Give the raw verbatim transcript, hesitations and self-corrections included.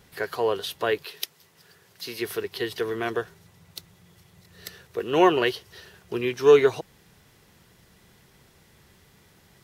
I call it a spike. It's easier for the kids to remember. But normally, when you drill your hole,